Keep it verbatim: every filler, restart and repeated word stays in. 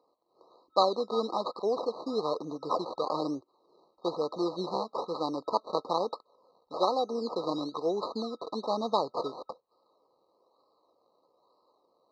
Beide gehen als große Führer in die Geschichte ein. Richard Löwenherz für seine Tapferkeit, Saladin für seinen Großmut und seine Weitsicht.